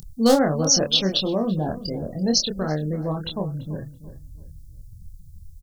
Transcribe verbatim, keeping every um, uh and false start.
Laura was at church alone that day, and Mister Brierly walked home with her.